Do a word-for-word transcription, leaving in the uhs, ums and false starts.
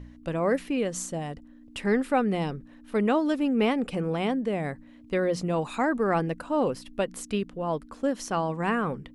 But Orpheus said, "Turn from them, for no living man can land there. There is no harbor on the coast, but steep walled cliffs all round."